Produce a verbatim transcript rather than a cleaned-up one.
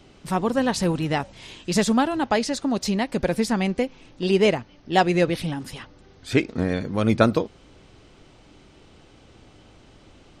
a favor de la seguridad y se sumaron a países como China, que precisamente lidera la videovigilancia. Sí, eh, bueno, y tanto.